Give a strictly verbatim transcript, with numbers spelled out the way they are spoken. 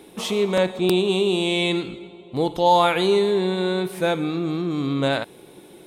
مكين مطاع ثم